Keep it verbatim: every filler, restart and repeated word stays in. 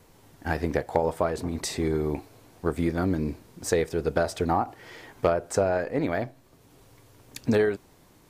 I think that qualifies me to review them and say if they're the best or not. But uh, anyway, there's